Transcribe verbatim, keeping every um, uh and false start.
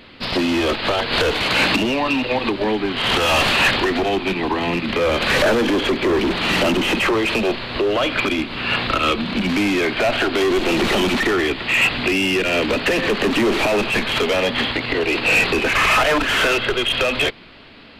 The uh, fact that more and more the world is uh, revolving around uh, energy security, and the situation will likely uh, be exacerbated in the coming period. The, uh, I think that the geopolitics of energy security is a highly sensitive subject.